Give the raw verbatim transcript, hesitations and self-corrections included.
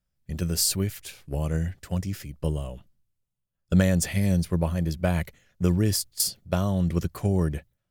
into the swift water twenty feet below. The man's hands were behind his back, the wrists bound with a cord,